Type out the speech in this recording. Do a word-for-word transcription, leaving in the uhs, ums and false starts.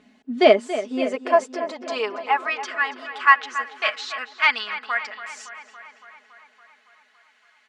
This he is accustomed to do every time he catches a fish of any importance.